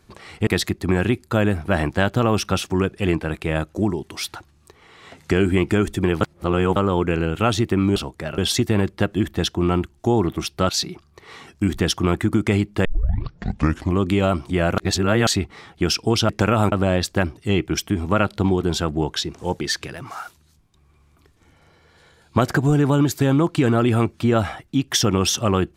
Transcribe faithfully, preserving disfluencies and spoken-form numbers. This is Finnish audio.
Keskittyminen rikkaille vähentää talouskasvulle elintärkeää kulutusta. Köyhien köyhtyminen on taloudelle rasite myös siten, että yhteiskunnan koulutus tarsii. Yhteiskunnan kyky kehittää teknologiaa jää käsillä ajaksi, jos osa rahan väestä ei pysty varattomuutensa vuoksi opiskelemaan. Matkapuhelinvalmistaja Nokian alihankkija Ixonos aloitti